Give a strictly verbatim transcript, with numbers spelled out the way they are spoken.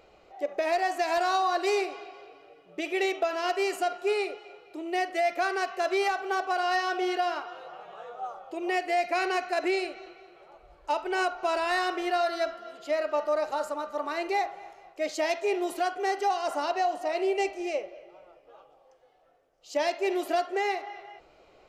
कि बहरे ज़हरा अली बिगड़ी बना दी सबकी, तुमने देखा ना कभी अपना पराया मीरा, तुमने देखा ना कभी अपना पराया मीरा। और ये शेर बतौर खास समात फरमाएंगे कि शह की नुसरत में जो असहाब हुसैनी ने किए, शह की नुसरत में